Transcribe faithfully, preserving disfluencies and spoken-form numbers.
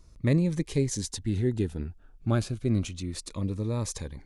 Many of the cases to be here given might have been introduced under the last heading.